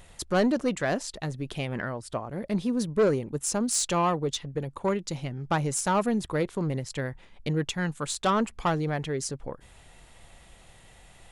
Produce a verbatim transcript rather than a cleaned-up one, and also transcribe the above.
Splendidly dressed, as became an earl's daughter, and he was brilliant with some star which had been accorded to him by his sovereign's grateful minister in return for staunch parliamentary support.